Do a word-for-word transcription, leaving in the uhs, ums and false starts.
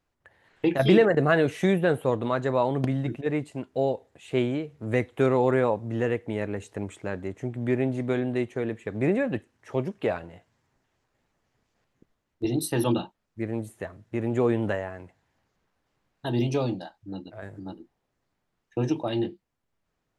Ya Peki bilemedim, hani şu yüzden sordum, acaba onu bildikleri için o şeyi, vektörü oraya bilerek mi yerleştirmişler diye. Çünkü birinci bölümde hiç öyle bir şey yok. Birinci bölümde çocuk yani. birinci sezonda. Birincisi yani. Birinci oyunda yani. Ha, birinci oyunda. Anladım. Aynen. Anladım. Çocuk aynen.